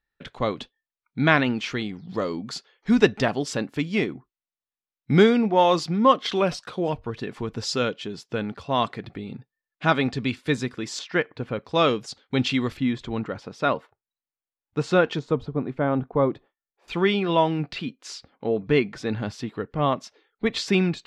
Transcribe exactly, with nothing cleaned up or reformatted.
quote, "Manningtree rogues, who the devil sent for you?" Moon was much less cooperative with the searchers than Clark had been, having to be physically stripped of her clothes when she refused to undress herself. The searchers subsequently found, quote, "three long teats, or bigs, in her secret parts, which seemed